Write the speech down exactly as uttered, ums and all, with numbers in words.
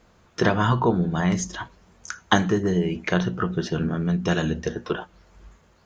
Trabaja como maestra, antes de dedicarse profesionalmente a la literatura.